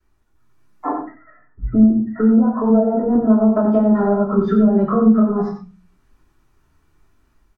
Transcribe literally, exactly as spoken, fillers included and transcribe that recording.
Zuiako udalerrian dago Parkearen arabako isurialdeko informazioa.